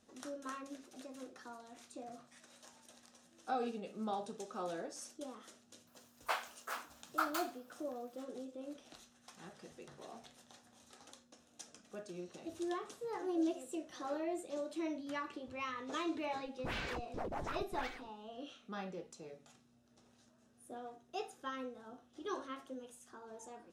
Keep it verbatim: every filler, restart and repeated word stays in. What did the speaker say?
do mine a different color too. Oh, you can do multiple colors? Yeah. It would be cool, don't you think? That could be cool. What do you think? If you accidentally mix your colors, it will turn to yucky brown. Mine barely just did. It's okay. Mine did too. So, it's fine though. You don't have to mix colors every